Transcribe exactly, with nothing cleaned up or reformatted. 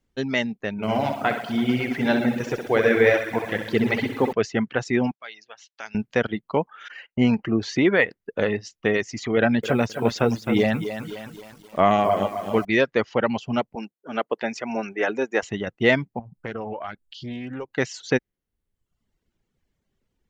Realmente, ¿no? Aquí finalmente se puede ver, porque aquí en México, pues, siempre ha sido un país bastante rico, inclusive, este, si se hubieran hecho las cosas bien, ah, olvídate, fuéramos una pun una potencia mundial desde hace ya tiempo, pero aquí lo que sucede